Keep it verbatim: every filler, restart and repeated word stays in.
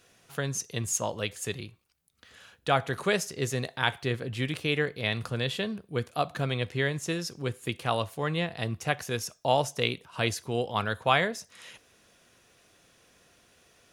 Conference in Salt Lake City. Doctor Quist is an active adjudicator and clinician with upcoming appearances with the California and Texas All-State High School Honor Choirs